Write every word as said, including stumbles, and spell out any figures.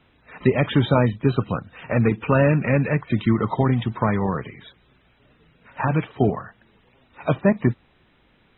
They exercise discipline, and they plan and execute according to priorities. Habit four. Effective